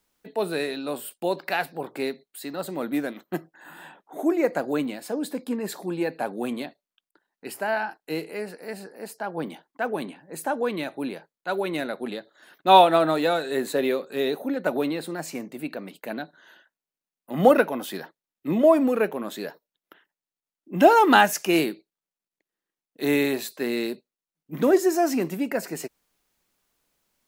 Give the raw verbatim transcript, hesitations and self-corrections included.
de los podcasts porque si no se me olvidan. Julia Tagüeña, ¿sabe usted quién es Julia Tagüeña? Está, eh, es, es, es Tagüeña, Tagüeña, es Tagüeña Julia, Tagüeña la Julia. No, no, no, ya en serio, eh, Julia Tagüeña es una científica mexicana muy reconocida, muy, muy reconocida. Nada más que, este, no es de esas científicas que se